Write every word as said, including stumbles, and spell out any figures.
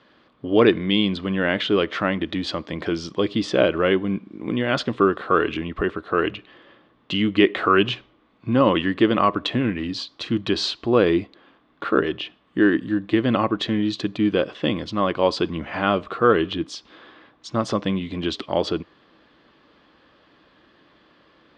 what it means when you're actually like trying to do something. Because like he said, right, when when you're asking for courage and you pray for courage, do you get courage? No, you're given opportunities to display courage. You're you're given opportunities to do that thing. It's not like all of a sudden you have courage. It's it's not something you can just all of a sudden